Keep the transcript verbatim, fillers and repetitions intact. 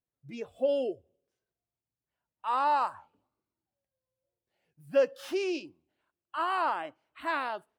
Behold, I, the King, I have